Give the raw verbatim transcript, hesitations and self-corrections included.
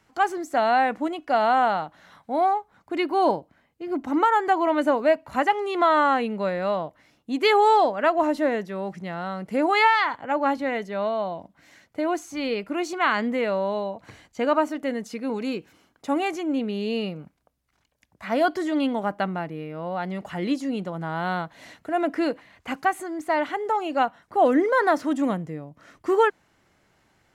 닭가슴살 보니까 어? 그리고 이거 반말한다 그러면서 왜 과장님아인 거예요. 이대호라고 하셔야죠. 그냥 대호야! 라고 하셔야죠. 대호씨 그러시면 안 돼요. 제가 봤을 때는 지금 우리 정혜진 님이 다이어트 중인 것 같단 말이에요. 아니면 관리 중이거나. 그러면 그 닭가슴살 한 덩이가 그 얼마나 소중한데요. 그걸